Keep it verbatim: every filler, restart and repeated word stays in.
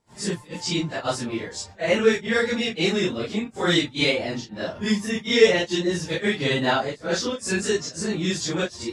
to fifteen thousand meters. And if you're going to be mainly looking for a V eight engine though, because the V eight engine is very good now, especially since it doesn't use too much diesel.